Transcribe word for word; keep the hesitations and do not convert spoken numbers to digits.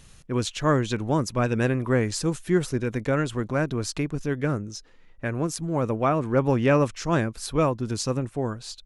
It was charged at once by the men in gray so fiercely that the gunners were glad to escape with their guns, and once more the wild rebel yell of triumph swelled through the southern forest.